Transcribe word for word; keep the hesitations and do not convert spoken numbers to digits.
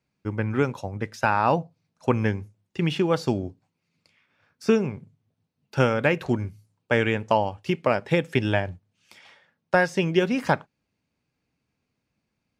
คือเป็นเรื่องของเด็กสาวคนหนึ่งที่มีชื่อว่าซูซึ่งเธอได้ทุนไปเรียนต่อที่ประเทศฟินแลนด์แต่สิ่งเดียวที่ขัด